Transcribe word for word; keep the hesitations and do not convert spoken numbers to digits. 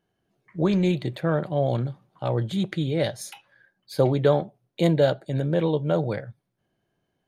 We need to turn on our G P S so we don't end up in the middle of nowhere.